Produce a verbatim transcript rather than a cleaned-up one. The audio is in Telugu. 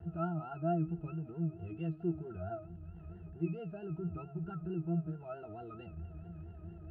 ఇంకా ఆదాయపు పన్నును ఎగేస్తూ కూడా విదేశాలకు డబ్బు కట్టలు పంపే వాళ్ళ వల్లనే